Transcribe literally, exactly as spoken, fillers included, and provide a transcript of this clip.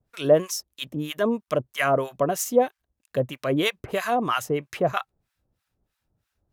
lens इतीदं प्रत्यारोपणस्य कतिपयेभ्यः मासेभ्यः